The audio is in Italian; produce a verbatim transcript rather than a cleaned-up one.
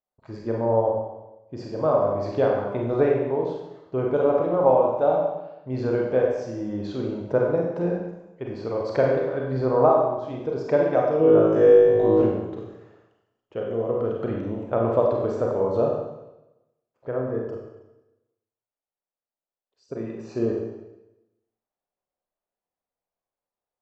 che si chiamò, che si chiamava, che si chiama In Rainbows, dove per la prima volta misero i pezzi su internet e dissero, scarica, misero l'album su internet, scaricatelo e date un contributo. Cioè loro per primi hanno fatto questa cosa che hanno detto Stri- sì,